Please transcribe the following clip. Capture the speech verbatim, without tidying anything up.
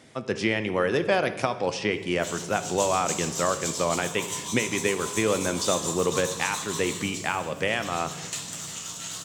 month of January, they've had a couple shaky efforts. That blowout against Arkansas, and I think maybe they were feeling themselves a little bit after they beat Alabama.